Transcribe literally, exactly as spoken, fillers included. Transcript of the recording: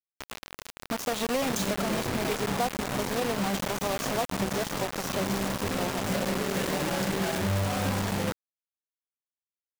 Мы сожалеем, что конечный результат не позволил нам проголосовать в поддержку укрепления.